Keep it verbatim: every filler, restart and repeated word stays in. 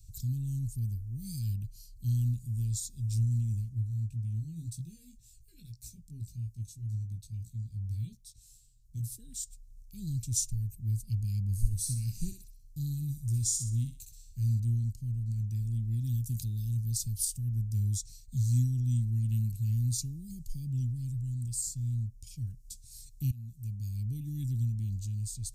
Come along for the ride on this journey that we're going to be on. And today, I got a couple topics we're going to be talking about. But first, I want to start with a Bible verse that I hit on this week and doing part of my daily reading. I think a lot of us have started those yearly reading plans, so we're all probably right around the same part in the Bible. You're either going to be in Genesis